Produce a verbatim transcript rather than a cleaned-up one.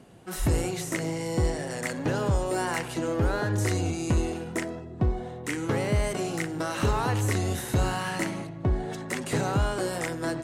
Face it, I know I can run to you. You're ready, my heart to fight and color my